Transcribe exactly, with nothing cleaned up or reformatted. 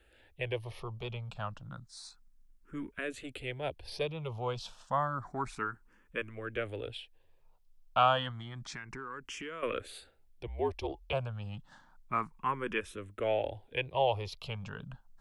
and of a forbidding countenance, who, as he came up, said in a voice far hoarser and more devilish, I am the enchanter Archialus, the mortal enemy of Amadis of Gaul and all his kindred.